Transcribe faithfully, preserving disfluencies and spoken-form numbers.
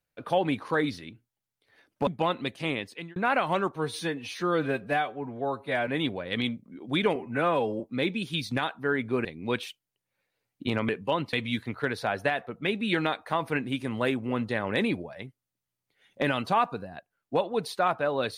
call me crazy, but bunt McCants, and you're not one hundred percent sure that that would work out anyway. I mean, we don't know. Maybe he's not very good at which, you know, bunt, maybe you can criticize that, but maybe you're not confident he can lay one down anyway. And on top of that, what would stop L S